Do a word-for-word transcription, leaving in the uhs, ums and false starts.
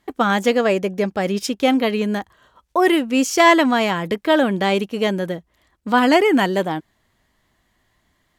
പാചകവൈദഗ്ദ്ധ്യം പരീക്ഷിക്കാൻ കഴിയുന്ന ഒരു വിശാലമായ അടുക്കള ഉണ്ടായിരിക്കുക എന്നത് വളരെ നല്ലതാണ്.